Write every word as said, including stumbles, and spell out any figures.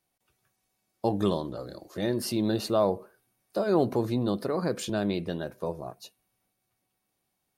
"Oglądał ją więc i myślał: to ją powinno trochę przynajmniej denerwować."